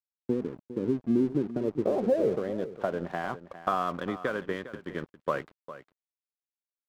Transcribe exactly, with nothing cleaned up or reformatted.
So his movement penalty oh, hey. terrain is cut in half, um, and he's got advantage against like like